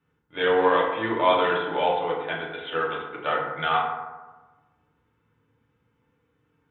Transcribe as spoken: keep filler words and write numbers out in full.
There were a few others who also attended the service but did not